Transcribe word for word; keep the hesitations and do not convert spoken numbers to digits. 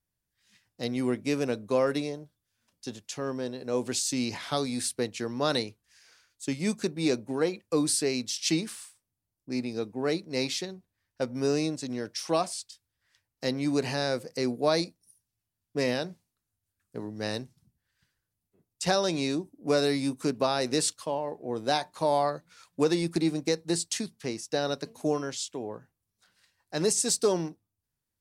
and you were given a guardian to determine and oversee how you spent your money. So you could be a great Osage chief, leading a great nation, have millions in your trust, and you would have a white man, there were men, telling you whether you could buy this car or that car, whether you could even get this toothpaste down at the corner store. And this system